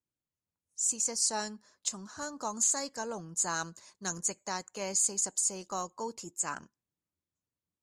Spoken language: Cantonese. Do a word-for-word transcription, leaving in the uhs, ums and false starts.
事實上，從香港西九龍站能直達嘅四十四個高鐵站